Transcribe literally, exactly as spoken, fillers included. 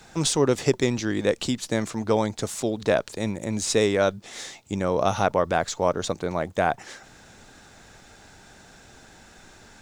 some sort of hip injury that keeps them from going to full depth in, in say, uh, you know, a high bar back squat or something like that.